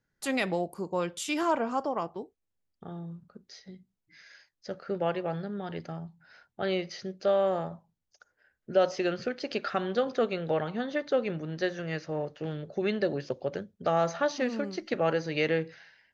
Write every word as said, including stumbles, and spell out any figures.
나중에 뭐 그걸 취하를 하더라도. 아, 그치. 진짜 그 말이 맞는 말이다. 아니, 진짜, 나 지금 솔직히 감정적인 거랑 현실적인 문제 중에서 좀 고민되고 있었거든? 나 사실 음, 솔직히 말해서 얘를